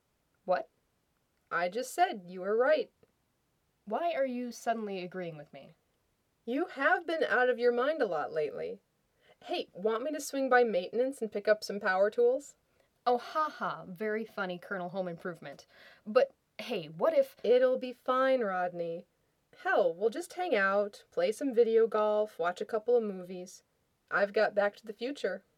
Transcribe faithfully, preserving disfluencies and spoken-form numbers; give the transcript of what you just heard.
What? I just said you were right. Why are you suddenly agreeing with me? You have been out of your mind a lot lately. Hey, want me to swing by maintenance and pick up some power tools? Oh, haha, very funny, Colonel Home Improvement. But, hey, what if... It'll be fine, Rodney. Hell, we'll just hang out, play some video golf, watch a couple of movies. I've got Back to the Future.